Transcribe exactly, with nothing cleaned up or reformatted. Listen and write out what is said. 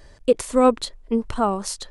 It throbbed and passed.